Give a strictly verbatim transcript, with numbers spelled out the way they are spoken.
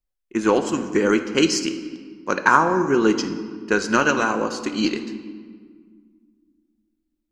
is also very tasty, but our religion does not allow us to eat it.